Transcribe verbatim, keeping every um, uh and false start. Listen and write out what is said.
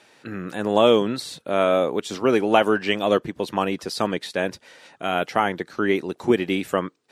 and loans, uh, which is really leveraging other people's money to some extent, uh, trying to create liquidity from